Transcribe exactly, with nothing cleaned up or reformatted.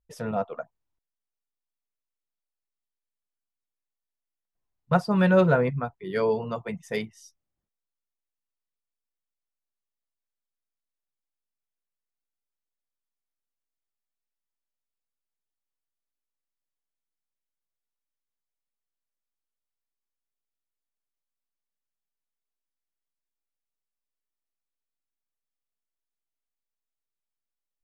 Es lo natural. Más o menos la misma que yo, unos veintiséis.